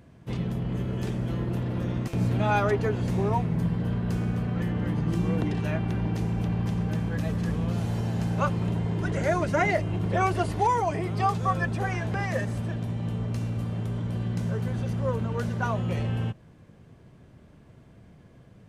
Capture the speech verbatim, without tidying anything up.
No, right there's a squirrel. Right there's a squirrel he's after. Right there in that tree. Oh, what the hell was that? It was a squirrel. He jumped from the tree and missed. Right there's a squirrel. Now where's the dog at?